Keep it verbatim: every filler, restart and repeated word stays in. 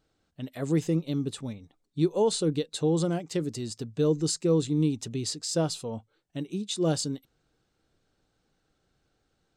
and everything in between. You also get tools and activities to build the skills you need to be successful, and each lesson